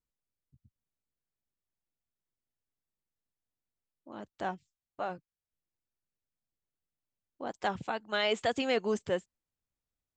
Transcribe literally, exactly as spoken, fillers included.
What the fuck? What the fuck, ma, esta sí me gustas.